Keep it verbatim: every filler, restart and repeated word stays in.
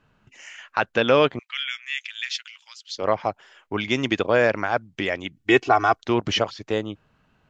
حتى اللي هو كان كل أمنية كان ليها شكل خاص بصراحة. والجني بيتغير معاه ب- يعني بيطلع معاه بدور بشخص تاني.